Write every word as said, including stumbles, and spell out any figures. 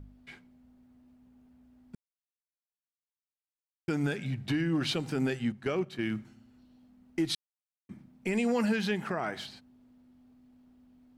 something that you do or something that you go to. It's anyone who's in Christ.